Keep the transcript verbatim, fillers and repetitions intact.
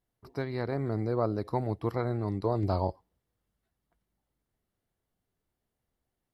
Urtegiaren mendebaldeko muturraren ondoan dago.